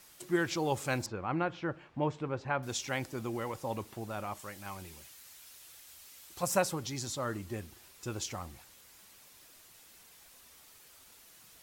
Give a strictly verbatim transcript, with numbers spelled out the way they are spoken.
spiritual offensive. I'm not sure most of us have the strength or the wherewithal to pull that off right now anyway. Plus, that's what Jesus already did to the strong man.